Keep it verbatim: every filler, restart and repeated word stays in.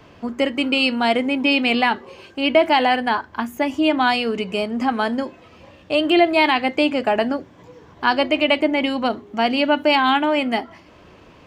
മൂത്രത്തിൻ്റെയും മരുന്നിൻ്റെയും എല്ലാം ഇടകലർന്ന അസഹ്യമായ ഒരു ഗന്ധം വന്നു. എങ്കിലും ഞാൻ അകത്തേക്ക് കടന്നു. അകത്ത് കിടക്കുന്ന രൂപം വലിയ പപ്പയാണോ എന്ന്